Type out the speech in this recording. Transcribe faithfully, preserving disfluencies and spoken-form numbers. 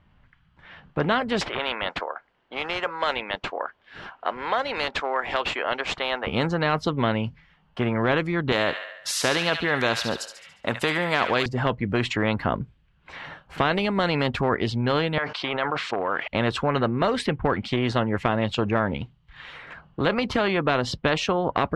But not just any mentor. You need a money mentor. A money mentor helps you understand the ins and outs of money, getting rid of your debt, setting up your investments, and figuring out ways to help you boost your income. Finding a money mentor is millionaire key number four, and it's one of the most important keys on your financial journey. Let me tell you about a special opportunity